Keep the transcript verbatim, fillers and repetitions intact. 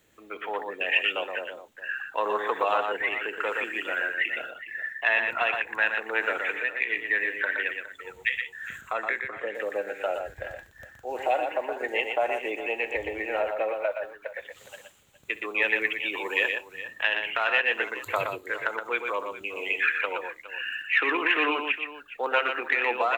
before the national lockdown, ਔਰ ਉਸ ਤੋਂ ਬਾਅਦ ਅਸੀਂ ਫਿਰ ਕਾਫੀ ਵੀ ਲਾਇਆ ਸੀਗਾ। ਐਂਡ ਆਈ ਮੈਂ ਤੁਹਾਨੂੰ ਇਹ ਦੱਸ ਸਕਦਾ ਕਿ ਜਿਹੜੇ ਸਾਡੇ ਹੰਡਰਡ ਪਰਸੈਂਟ ਉਹਨਾਂ ਨੇ ਸਾਥ ਦਿੱਤਾ ਹੈ। ਉਹ ਸਾਰੇ ਸਮਝਦੇ ਨੇ, ਸਾਰੇ ਦੇਖਦੇ ਨੇ ਟੈਲੀਵਿਜ਼ਨ ਹਰ ਕਵਰ ਕਰਦੇ ਨੇ ਕਿ ਦੁਨੀਆ ਦੇ ਵਿੱਚ ਕੀ ਹੋ ਰਿਹਾ ਹੈ। ਐਂਡ ਸਾਰਿਆਂ ਨੇ ਮੇਰੇ ਸਾਥ ਦਿੱਤਾ, ਸਾਨੂੰ ਕੋਈ ਪ੍ਰੋਬਲਮ ਨਹੀਂ ਹੋਈ। ਸ਼ੁਰੂ ਸ਼ੁਰੂ ਉਹਨਾਂ ਨੂੰ ਕਿਉਂਕਿ ਉਹ ਬਾਹਰ